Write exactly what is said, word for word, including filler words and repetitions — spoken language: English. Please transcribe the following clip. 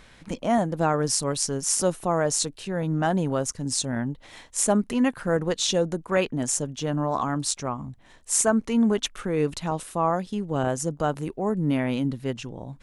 the end of our resources so far as securing money was concerned, something occurred which showed the greatness of General Armstrong, something which proved how far he was above the ordinary individual.